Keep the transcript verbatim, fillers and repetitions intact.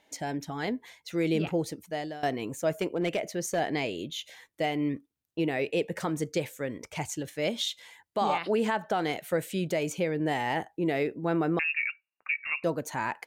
term time. It's really yeah. important for their learning. So I think when they get to a certain age, then, you know, it becomes a different kettle of fish. But yeah. we have done it for a few days here and there, you know, when my mum dog attack,